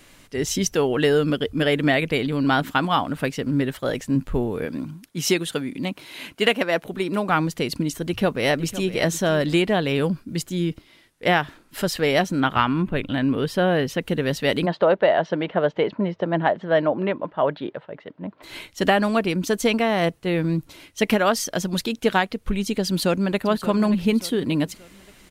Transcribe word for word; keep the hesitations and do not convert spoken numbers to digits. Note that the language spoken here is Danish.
Det sidste år lavede Merete Mærkedahl jo en meget fremragende, for eksempel Mette Frederiksen på, øhm, i Cirkusrevyen. Ikke? Det, der kan være et problem nogle gange med statsminister, det kan jo være, det hvis de ikke være, er så lette at lave, hvis de er for svære sådan at ramme på en eller anden måde, så, så kan det være svært. Inger Støjberg, som ikke har været statsminister, men har altid været enormt nem at parodiere, for eksempel. Ikke? Så der er nogle af dem. Så tænker jeg, at øhm, så kan der også, altså måske ikke direkte politikere som sådan, men der kan også komme nogle hentydninger til